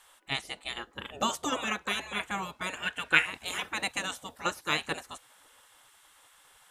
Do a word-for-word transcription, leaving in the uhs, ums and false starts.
कैसे किया जाता है। दोस्तों हमारा काइनमास्टर ओपन हो चुका है। यहाँ पे देखिए दोस्तों प्लस का आइकन, इसको